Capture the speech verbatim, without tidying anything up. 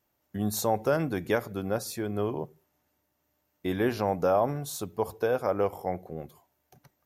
Une centaine de gardes nationaux et les gendarmes se portèrent à leur rencontre.